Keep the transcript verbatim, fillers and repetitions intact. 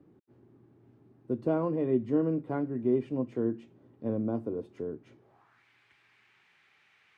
The town had a German Congregational church and a Methodist church.